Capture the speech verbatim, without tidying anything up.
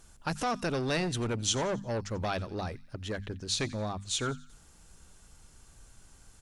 I thought that a lens would absorb ultraviolet light, objected the signal officer.